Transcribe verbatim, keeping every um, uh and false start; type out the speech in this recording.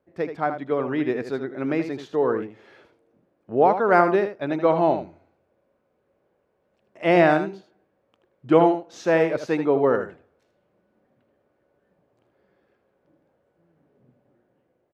take time to go and read it. It's a, an amazing story. Walk around it and then go home. And don't say a single word.